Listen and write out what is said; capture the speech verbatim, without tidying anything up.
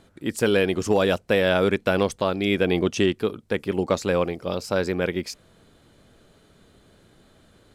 itselleen niin kuin suojatteja ja yrittää nostaa niitä, niin kuin Cheek teki Lucas Leonin kanssa esimerkiksi.